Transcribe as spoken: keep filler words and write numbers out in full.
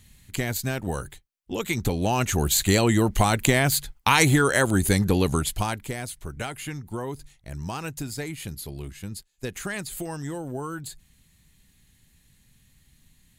Podcast Network. Looking to launch or scale your podcast? I Hear Everything delivers podcast production, growth, and monetization solutions that transform your words